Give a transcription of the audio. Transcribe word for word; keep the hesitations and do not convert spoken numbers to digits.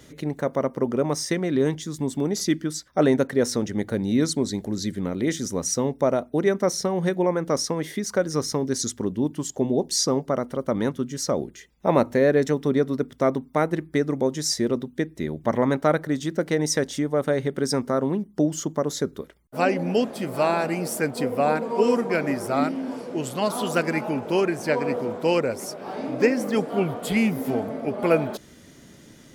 técnica para programas semelhantes nos municípios, além da criação de mecanismos, inclusive na legislação, para orientação, regulamentação e fiscalização desses produtos como opção para tratamento de saúde. A matéria é de autoria do deputado Padre Pedro Baldiceira, do P T. O parlamentar acredita que a iniciativa vai representar um impulso para o setor. Vai motivar, incentivar, organizar os nossos agricultores e agricultoras desde o cultivo, o plantio,